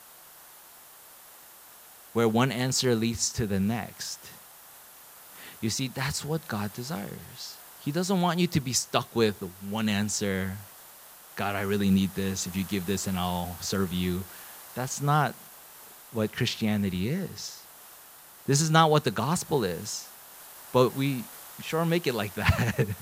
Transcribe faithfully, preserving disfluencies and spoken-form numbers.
where one answer leads to the next. You see, that's what God desires. He doesn't want you to be stuck with one answer. God, I really need this. If you give this, and I'll serve you. That's not what Christianity is. This is not what the gospel is. But we sure make it like that.